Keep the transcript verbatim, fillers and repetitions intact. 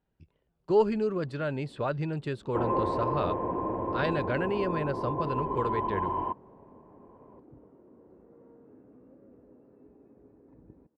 కోహినూర్ వజ్రాన్ని స్వాధీనం చేసుకోవడంతో సహా ఆయన గణనీయమైన సంపదను కూడబెట్టాడు.